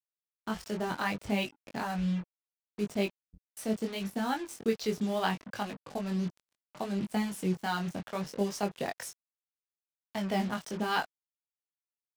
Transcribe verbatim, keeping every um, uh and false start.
after that, I take um, we take certain exams, which is more like a kind of common common sense exams across all subjects. And then after that,